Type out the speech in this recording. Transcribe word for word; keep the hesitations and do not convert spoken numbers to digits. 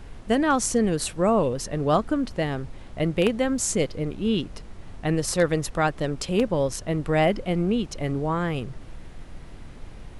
Then Alcinous rose and welcomed them, and bade them sit and eat. And the servants brought them tables, and bread, and meat, and wine.